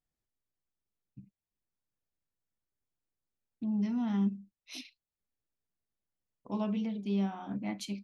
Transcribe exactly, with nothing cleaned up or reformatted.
Değil mi? Olabilirdi ya gerçekten.